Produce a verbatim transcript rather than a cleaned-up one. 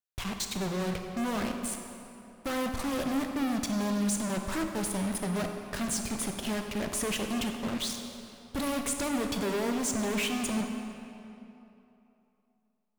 attached to the word mores. For I apply it not only to manners in the proper sense of what constitutes a character of social intercourse, but I extend it to the various notions and